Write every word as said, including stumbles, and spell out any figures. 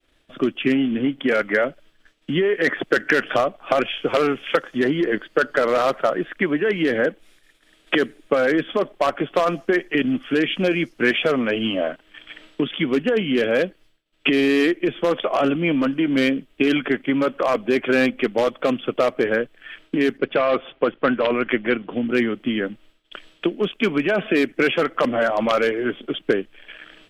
को चेंज नहीं किया गया, ये एक्सपेक्टेड था। हर हर शख्स यही एक्सपेक्ट कर रहा था। इसकी वजह यह है कि इस वक्त पाकिस्तान पे इन्फ्लेशनरी प्रेशर नहीं है। उसकी वजह यह है कि इस वक्त आलमी मंडी में तेल की कीमत आप देख रहे हैं कि बहुत कम सतह पे है, ये पचास पचपन डॉलर के गिर्द घूम रही होती है, तो उसकी वजह से प्रेशर कम है हमारे इस, इस पे।